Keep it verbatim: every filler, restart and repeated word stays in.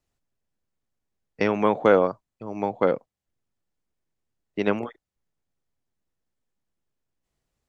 Es un buen juego, es un buen juego. Tiene muy...